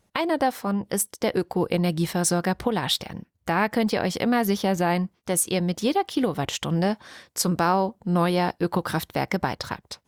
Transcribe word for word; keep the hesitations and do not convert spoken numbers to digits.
Einer davon ist der Öko-Energieversorger Polarstern. Da könnt ihr euch immer sicher sein, dass ihr mit jeder Kilowattstunde zum Bau neuer Ökokraftwerke beitragt.